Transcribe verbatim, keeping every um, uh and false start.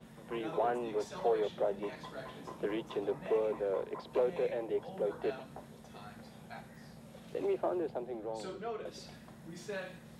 One was for your projects, the rich and the poor, the exploiter and the exploited. Then we found there's something wrong. So notice, we said